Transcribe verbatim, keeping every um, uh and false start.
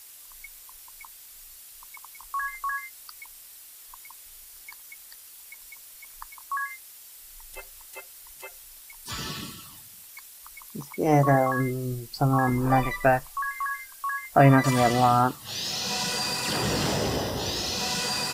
Yeah, um, some of my magic back. Oh, you're not gonna be a lot.